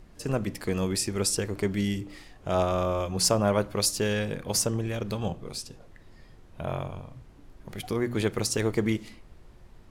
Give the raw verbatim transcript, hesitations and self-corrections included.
Na Bitcoinov by si proste ako keby uh, musel narvať proste osem miliárd domov proste. Uh, to logiku, že proste ako keby